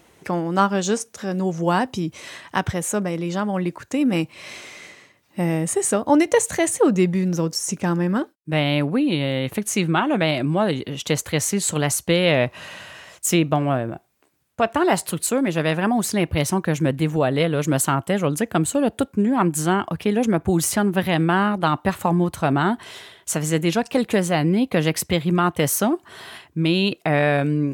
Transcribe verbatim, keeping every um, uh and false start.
qu'on enregistre nos voix, puis après ça, ben, les gens vont l'écouter, mais euh, c'est ça. On était stressés au début, nous autres aussi, quand même, hein? Ben oui, euh, effectivement. Là, ben, moi, j'étais stressée sur l'aspect, euh, tu sais, bon... Euh, pas tant la structure, mais j'avais vraiment aussi l'impression que je me dévoilais. Là. Je me sentais, je vais le dire comme ça, là, toute nue en me disant, OK, là, je me positionne vraiment dans Performer autrement. Ça faisait déjà quelques années que j'expérimentais ça, mais euh,